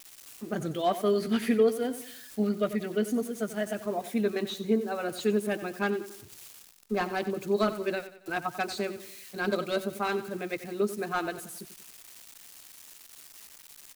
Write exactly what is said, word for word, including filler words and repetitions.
also ein Dorf, wo super viel los ist, wo super viel Tourismus ist. Das heißt, da kommen auch viele Menschen hin. Aber das Schöne ist halt, man kann, wir haben halt ein Motorrad, wo wir dann einfach ganz schnell in andere Dörfer fahren können, wenn wir keine Lust mehr haben. Dann ist das zu